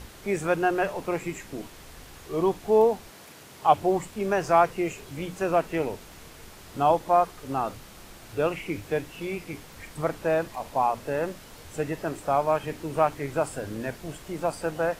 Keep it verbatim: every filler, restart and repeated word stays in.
zvedneme o trošičku ruku a pouštíme zátěž více za tělo. Naopak na delších terčích, čtvrtém a pátém, se dětem stává, že tu zátěž zase nepustí za sebe